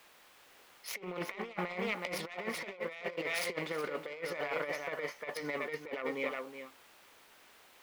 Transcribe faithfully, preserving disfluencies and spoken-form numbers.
Simultàniament es varen celebrar eleccions europees a la resta d'estats membres de la Unió.